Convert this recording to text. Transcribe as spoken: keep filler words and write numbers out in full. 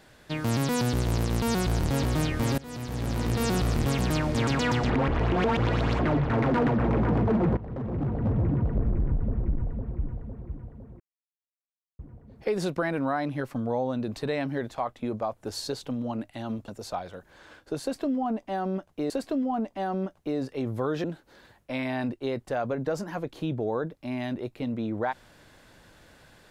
Hey, this is Brandon Ryan here from Roland, and today I'm here to talk to you about the System one M synthesizer. So System one M is System one M is a version, and it uh, but it doesn't have a keyboard, and it can be wrapped.